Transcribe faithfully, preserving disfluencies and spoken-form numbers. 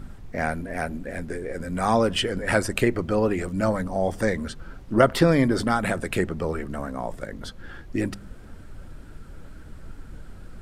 and and and the, and the knowledge, and it has the capability of knowing all things. The reptilian does not have the capability of knowing all things. The